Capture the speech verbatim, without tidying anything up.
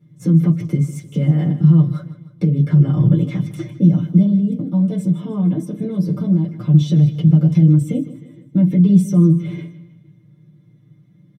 som faktisk eh, har det vi kaller arvelig kreft. Ja, det er en liten andel som har det, så for noen så kan det kanskje virke bagatellmessig, men for de som